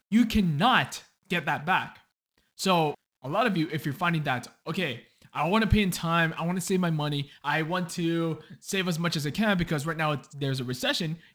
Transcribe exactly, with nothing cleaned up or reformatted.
you cannot get that back. So a lot of you, if you're finding that, okay, I want to pay in time, I want to save my money, I want to save as much as I can because right now it's, there's a recession,